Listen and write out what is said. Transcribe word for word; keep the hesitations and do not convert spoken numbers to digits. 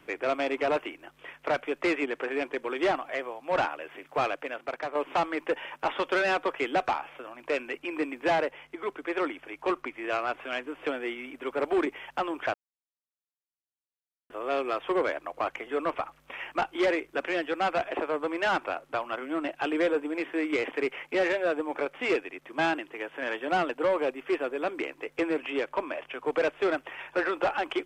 dell'America Latina. Fra i più attesi il presidente boliviano Evo Morales, il quale appena sbarcato al summit ha sottolineato che La Paz non intende indennizzare i gruppi petroliferi colpiti dalla nazionalizzazione degli idrocarburi annunciata dal suo governo qualche giorno fa. Ma ieri la prima giornata è stata dominata da una riunione a livello di ministri degli esteri in agenda della democrazia, diritti umani, integrazione regionale, droga, difesa dell'ambiente, energia, commercio e cooperazione, raggiunta anche